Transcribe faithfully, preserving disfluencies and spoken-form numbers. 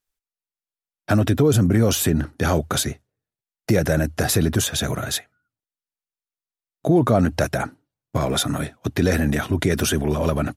Hän otti toisen briossin ja haukkasi, tietäen, että selitys seuraisi. Kuulkaa nyt tätä, Paula sanoi, otti lehden ja luki etusivulla olevan